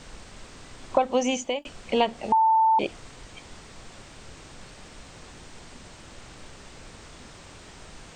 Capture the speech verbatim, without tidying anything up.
¿Cuál pusiste? La...